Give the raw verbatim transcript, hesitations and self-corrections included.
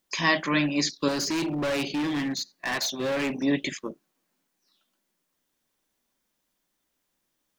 Catering is perceived by humans as very beautiful.